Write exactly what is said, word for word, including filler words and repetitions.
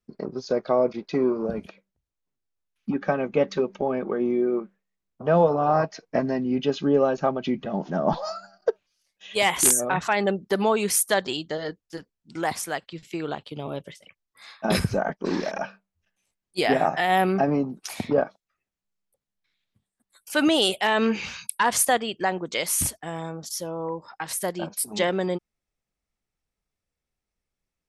the psychology too, like you kind of get to a point where you know a lot and then you just realize how much you don't know. Yes, you know? I find the, the more you study, the, the less like you feel like you know everything. Exactly, yeah. Yeah. yeah. Um, I mean, yeah. For me, um, I've studied languages. Um, so I've studied Absolutely. German and